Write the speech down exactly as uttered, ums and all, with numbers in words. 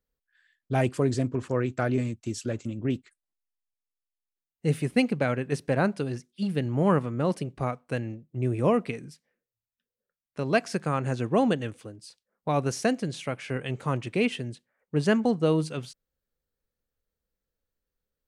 Like, for example, for Italian, it is Latin and Greek. If you think about it, Esperanto is even more of a melting pot than New York is. The lexicon has a Roman influence, while the sentence structure and conjugations resemble those of